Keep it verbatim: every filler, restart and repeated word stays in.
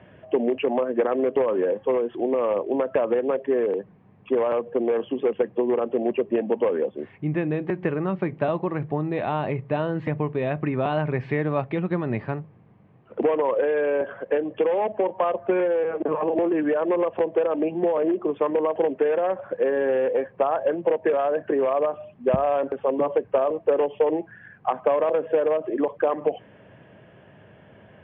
esto mucho más grande todavía. Esto es una, una cadena que, que va a tener sus efectos durante mucho tiempo todavía. ¿Sí? Intendente, ¿el terreno afectado corresponde a estancias, propiedades privadas, reservas? ¿Qué es lo que manejan? Bueno, eh, entró por parte del lado boliviano en la frontera mismo, ahí cruzando la frontera, eh, está en propiedades privadas ya empezando a afectar, pero son hasta ahora reservas y los campos